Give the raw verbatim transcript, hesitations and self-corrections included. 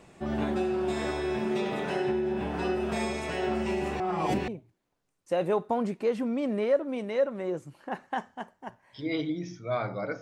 Você vai ver o pão de queijo mineiro, mineiro mesmo. Que é isso? Ah, agora